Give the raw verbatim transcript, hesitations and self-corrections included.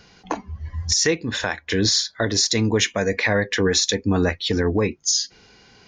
Sigma factors are distinguished by the characteristic molecular weights.